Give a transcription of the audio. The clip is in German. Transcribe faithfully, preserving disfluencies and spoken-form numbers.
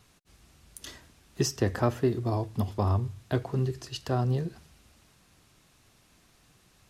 Ist der Kaffee überhaupt noch warm?, erkundigt sich Daniel.